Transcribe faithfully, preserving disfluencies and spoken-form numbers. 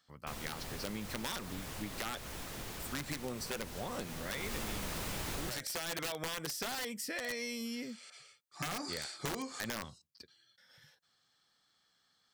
without the Oscars. I mean, come on, we, we got three people instead of one, right? I mean, who's right. excited about Wanda Sykes? Hey! Huh? Yeah. Who? I know.